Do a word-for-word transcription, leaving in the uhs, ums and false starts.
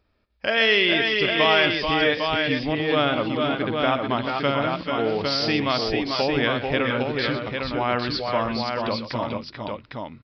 Hey, it's Tobias here. If you want to learn a little bit about my firm or see my portfolio, head on over to acquire risk funds dot com.